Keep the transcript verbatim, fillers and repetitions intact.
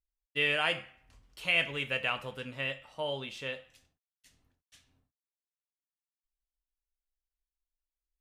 Dude, I can't believe that down tilt didn't hit. Holy shit.